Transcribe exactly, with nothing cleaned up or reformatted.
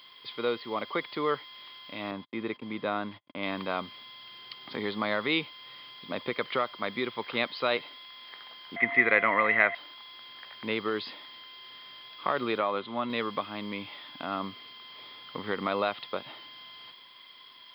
just for those who want a quick tour and see that it can be done. And um, so here's my R V, here's my pickup truck, my beautiful campsite. You can see that I don't really have neighbors, hardly at all. There's one neighbor behind me um, over here to my left, but